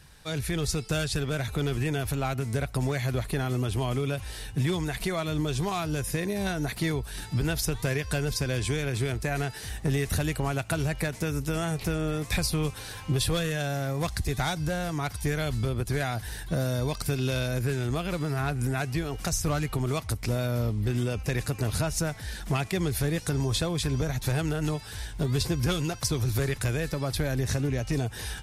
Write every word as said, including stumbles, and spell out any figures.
ألفين وستة عشر البارح كنا بدينا في العدد رقم واحد وحكينا على المجموعة الأولى. اليوم نحكيو على المجموعة الثانية، نحكيو بنفس الطريقة نفس الأجواء الأجواء متاعنا اللي تخليكم على الأقل هكا تحسوا بشوية وقت يتعدى مع اقتراب بطبيعة وقت أذان المغرب. نعديو نقصروا عليكم الوقت بطريقتنا الخاصة مع كامل الفريق المشوش. البارح تفهمنا أنه باش نبدأ نقصوا في الفريق هذا، وبعد شوية اللي خلوا لي يعطينا